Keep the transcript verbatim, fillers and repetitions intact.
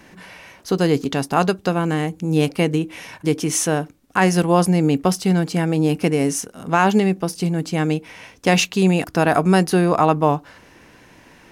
Sú to deti často adoptované, niekedy deti s aj s rôznymi postihnutiami, niekedy aj s vážnymi postihnutiami, ťažkými, ktoré obmedzujú alebo